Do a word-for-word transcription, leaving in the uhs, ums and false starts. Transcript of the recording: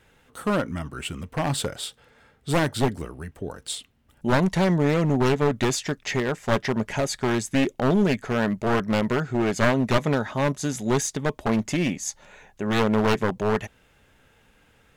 current members in the process. Zach Ziegler reports. Longtime Rio Nuevo District Chair Fletcher McCusker is the only current board member who is on Governor Hobbs's list of appointees. The Rio Nuevo board